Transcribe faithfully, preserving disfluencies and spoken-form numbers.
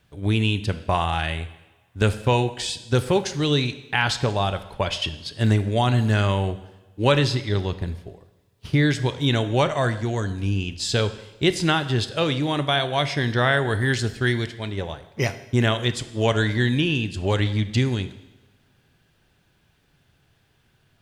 we need to buy. The folks, the folks really ask a lot of questions, and they want to know, what is it you're looking for? Here's what, you know, what are your needs? So it's not just, oh, you want to buy a washer and dryer? Well, here's the three. Which one do you like? Yeah. You know, it's what are your needs? What are you doing?